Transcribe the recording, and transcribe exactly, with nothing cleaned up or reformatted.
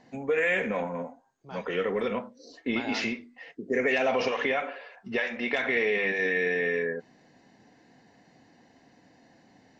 Hombre, no, no. Vale. No, que yo recuerde, no. Y, vale. y sí, y creo que ya la posología ya indica que